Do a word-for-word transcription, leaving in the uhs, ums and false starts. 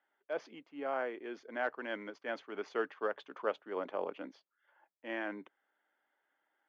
S E T I is an acronym that stands for the Search for Extraterrestrial Intelligence. And